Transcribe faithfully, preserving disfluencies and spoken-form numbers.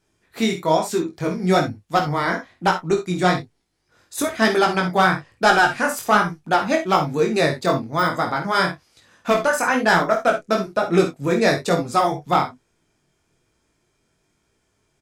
khi có sự thấm nhuần văn hóa, đạo đức kinh doanh. Suốt hai mươi lăm năm qua, Đà Lạt Hatch Farm đã hết lòng với nghề trồng hoa và bán hoa. Hợp tác xã Anh Đào đã tận tâm tận lực với nghề trồng rau và